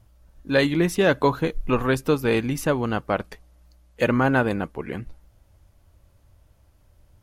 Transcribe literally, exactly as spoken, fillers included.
La iglesia acoge los restos de Elisa Bonaparte, hermana de Napoleón.